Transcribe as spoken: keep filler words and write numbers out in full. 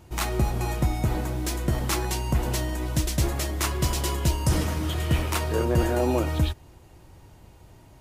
Helmet.